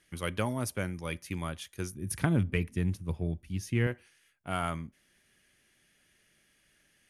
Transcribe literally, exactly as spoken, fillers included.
So I don't want to spend like too much because it's kind of baked into the whole piece here. Um,